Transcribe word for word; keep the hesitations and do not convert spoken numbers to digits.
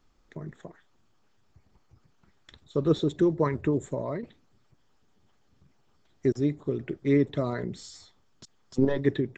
zero point five. So this is two point two five is equal to A times negative